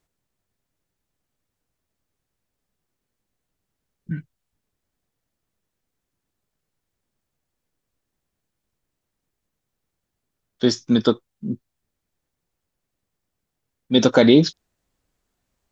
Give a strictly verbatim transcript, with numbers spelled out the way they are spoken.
Pues me, to- me tocaría